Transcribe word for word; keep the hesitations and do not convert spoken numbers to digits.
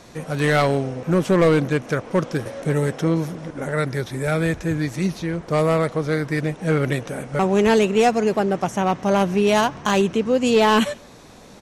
Ha llegado no solamente el transporte, pero esto, la grandiosidad de este edificio, todas las cosas que tiene, es bonita. Una buena alegría porque cuando pasabas por las vías, ahí te podías